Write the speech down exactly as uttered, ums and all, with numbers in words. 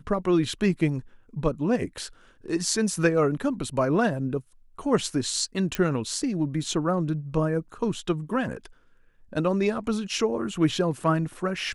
properly speaking, but lakes. Since they are encompassed by land, of course this internal sea will be surrounded by a coast of granite, and on the opposite shores we shall find fresh